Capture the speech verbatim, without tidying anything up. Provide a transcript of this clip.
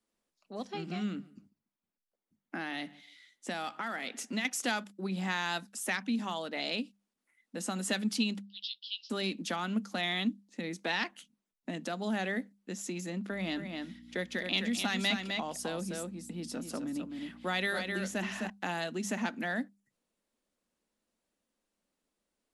We'll take mm-hmm. it. Uh, so, all right. Next up, we have Sappy Holiday. This on the seventeenth. Bridget Kingsley, John McLaren. So he's back. And a doubleheader this season for him. For him. Director, Director Andrew, Andrew Simek, Simek. Also, also he's, he's, he's done so, so many. Writer, Writer Lisa, Lisa, uh, Lisa Hepner.